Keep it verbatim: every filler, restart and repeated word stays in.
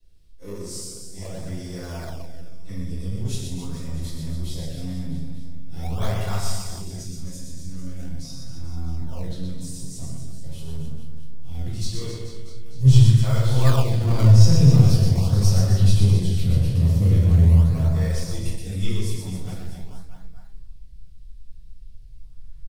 it was, it had to be uh, in the ambush, more than ambush, the ambush that came in. Uh, the White House, because his messages in Romance, um, regiments, something special. Uh, Ricky Stewart, which is retired. Uh, second last one, Ricky Stewart was retired. You know, put it on your market out there. And he was from